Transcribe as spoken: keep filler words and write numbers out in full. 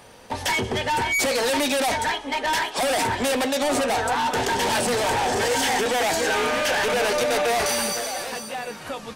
Check it, let me get up. Hold on, me and my nigga on finna. I see what? You better, you better give me that. I got a couple